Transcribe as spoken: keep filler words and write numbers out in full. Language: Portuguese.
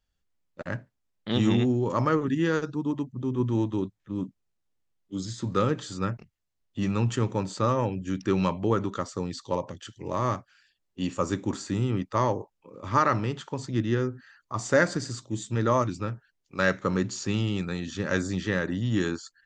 né? E Uhum. o, a maioria do, do, do, do, do, do- do- dos estudantes, né, que não tinham condição de ter uma boa educação em escola particular e fazer cursinho e tal, raramente conseguiria acesso a esses cursos melhores, né? Na época, medicina, engen- as engenharias.